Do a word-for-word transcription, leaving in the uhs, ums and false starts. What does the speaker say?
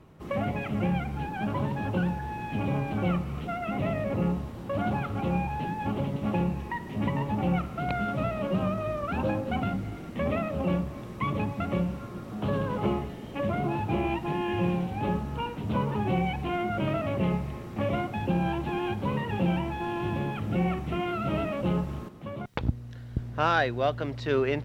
Hi, welcome to